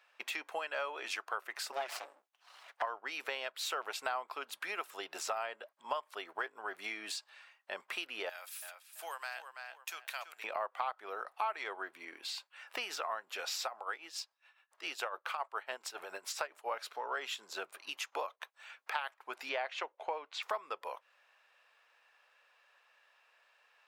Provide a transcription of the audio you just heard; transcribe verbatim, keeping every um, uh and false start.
two point oh is your perfect solution. Our revamped service now includes beautifully designed monthly written reviews and P D F format to accompany our popular audio reviews. These aren't just summaries. These are comprehensive and insightful explorations of each book, packed with the actual quotes from the book.